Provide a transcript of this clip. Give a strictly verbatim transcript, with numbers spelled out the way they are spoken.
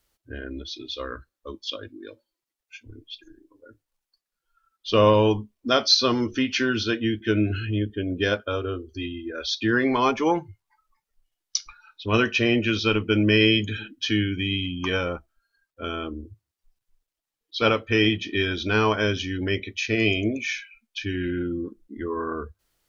And this is our outside wheel showing the steering wheel there. So that's some features that you can you can get out of the uh, steering module. Some other changes that have been made to the uh, um, setup page is now as you make a change to your